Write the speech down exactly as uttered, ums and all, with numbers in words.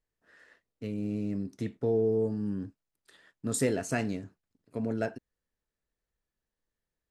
em, tipo, mm, no sé, lasaña, como la,